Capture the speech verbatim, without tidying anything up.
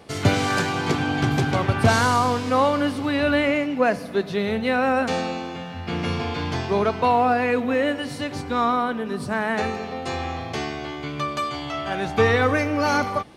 From a town known as Wheeling, West Virginia, rode a boy with a six gun in his hand, and his daring life